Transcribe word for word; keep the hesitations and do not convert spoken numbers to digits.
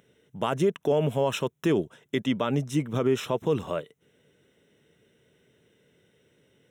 Budget কম হওয়া সত্ত্বেও এটি বাণিজ্যিকভাবে সফল হয়।